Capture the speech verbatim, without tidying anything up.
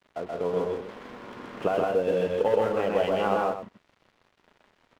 Also, klar, äh, overnight right now,